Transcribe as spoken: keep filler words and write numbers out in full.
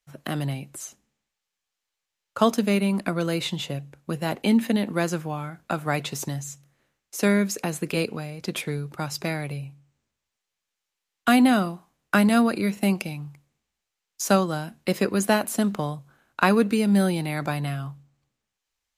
emanates. Cultivating a relationship with that infinite reservoir of righteousness serves as the gateway to true prosperity. I know, I know what you're thinking. Sola, if it was that simple, I would be a millionaire by now.